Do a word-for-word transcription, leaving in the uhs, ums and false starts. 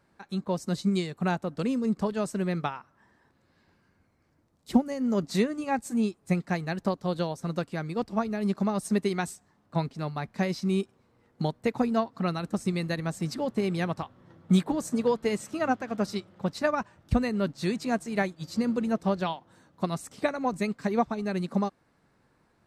インコースの侵入、この後ドリームに登場するメンバー。去年のじゅうにがつに前回ナルト登場、その時は見事ファイナルに駒を進めています。今季の巻き返しにもってこいのこのナルト水面でありますいち号艇宮本、にコースに号艇隙柄貴俊、こちらは去年のじゅういちがつ以来いちねんぶりの登場。この隙柄も前回はファイナルに駒